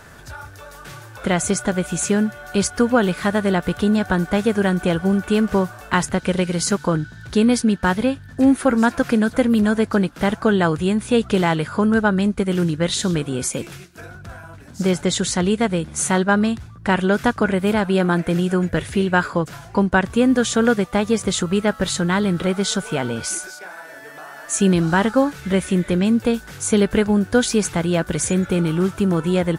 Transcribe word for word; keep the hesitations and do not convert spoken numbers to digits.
Tras esta decisión, estuvo alejada de la pequeña pantalla durante algún tiempo, hasta que regresó con ¿Quién es mi padre?, un formato que no terminó de conectar con la audiencia y que la alejó nuevamente del universo Mediaset. Desde su salida de Sálvame, Carlota Corredera había mantenido un perfil bajo, compartiendo solo detalles de su vida personal en redes sociales. Sin embargo, recientemente, se le preguntó si estaría presente en el último día del